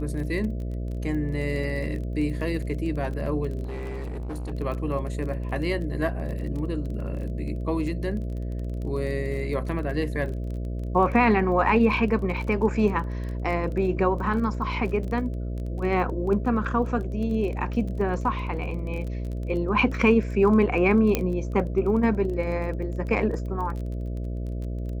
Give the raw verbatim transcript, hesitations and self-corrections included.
سنتين كان بيخيف كتير بعد اول بوست بتبعته له وما شابه. حاليا لا، الموديل قوي جدا ويعتمد عليه فعلا. هو فعلا واي حاجه بنحتاجه فيها بيجاوبها لنا صح جدا، و... وانت مخاوفك دي اكيد صح، لان الواحد خايف في يوم من الايام ان يستبدلونا بال... بالذكاء الاصطناعي.